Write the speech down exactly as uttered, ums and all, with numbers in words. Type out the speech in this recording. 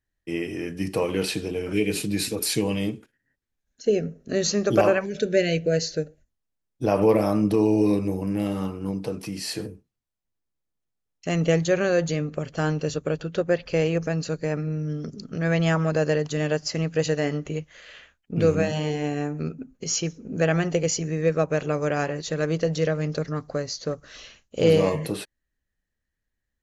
e di togliersi delle vere soddisfazioni Sì, ne sento parlare la- molto bene di questo. lavorando non, non tantissimo. Senti, al giorno d'oggi è importante soprattutto perché io penso che mm, noi veniamo da delle generazioni precedenti Mhm. dove mm, si, veramente che si viveva per lavorare, cioè la vita girava intorno a questo. Esatto, E sì.